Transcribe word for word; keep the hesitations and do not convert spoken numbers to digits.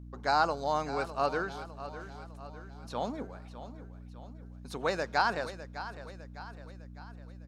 for God along God with along others. With others. It's the only way. It's the only way. It's the way that God has.